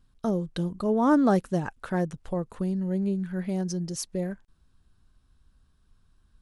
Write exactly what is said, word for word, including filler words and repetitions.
"Oh, don't go on like that," cried the poor queen, wringing her hands in despair.